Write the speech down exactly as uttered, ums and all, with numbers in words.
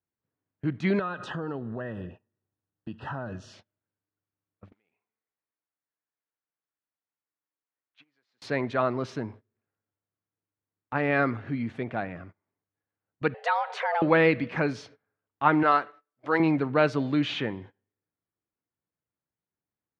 who do not turn away because of me. Jesus is saying, John, listen, I am who you think I am, but don't turn away because I'm not bringing the resolution